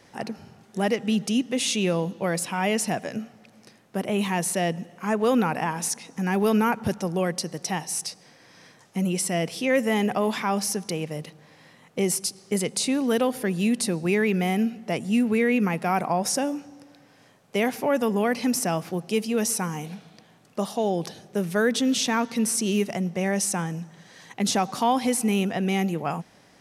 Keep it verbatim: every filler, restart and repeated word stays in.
Let it be deep as Sheol or as high as heaven. But Ahaz said, I will not ask, and I will not put the Lord to the test. And he said, Hear then, O house of David, is, is it too little for you to weary men, that you weary my God also? Therefore the Lord himself will give you a sign. Behold, the virgin shall conceive and bear a son, and shall call his name Emmanuel.